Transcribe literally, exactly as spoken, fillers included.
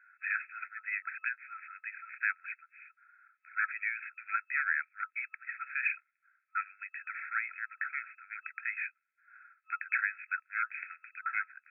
They estimated the expenses of these establishments. The revenues of Siberia were amply sufficient not only to defray for the cost of occupation, but to transmit large sums to credit.